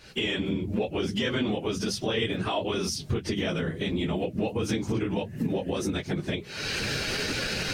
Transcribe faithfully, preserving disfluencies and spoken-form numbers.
in what was given, what was displayed, and how it was put together, and you know what what was included, what what wasn't, that kind of thing.